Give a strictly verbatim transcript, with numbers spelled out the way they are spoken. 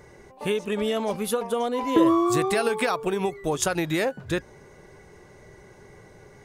সেই প্ৰিমিয়াম অফিসত জমা নিদিয়ে যেতিয়ালৈকে আপুনি মোক পইচা নিদিয়ে